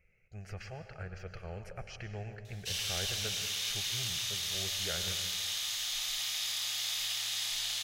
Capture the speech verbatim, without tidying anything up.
sofort eine Vertrauensabstimmung im entscheidenden Shogin, wo sie eine